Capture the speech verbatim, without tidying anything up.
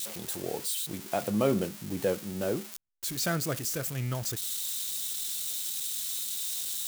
towards. We, at the moment, we don't know. So it sounds like it's definitely not a